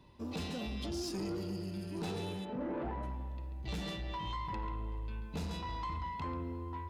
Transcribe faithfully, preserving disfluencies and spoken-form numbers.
Don't you see?